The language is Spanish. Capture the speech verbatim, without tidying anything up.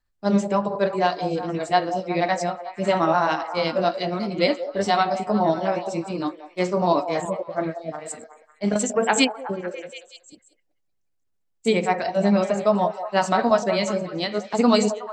cuando me sentía un poco perdida eh, en la universidad, entonces escribí una canción que se llamaba, eh, bueno, el nombre en inglés, pero se llama algo así como Un laberinto sin fin, ¿no? Que es como que hace un poco cambios a veces. Entonces, pues así. Sí, exacto. Entonces me gusta así como plasmar como experiencias y sentimientos, así como dices,